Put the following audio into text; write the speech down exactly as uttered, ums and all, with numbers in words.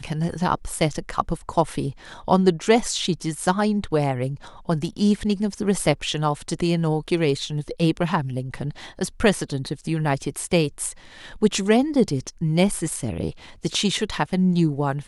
and had upset a cup of coffee on the dress she designed wearing on the evening of the reception after the inauguration of Abraham Lincoln as President of the United States, which rendered it necessary that she should have a new one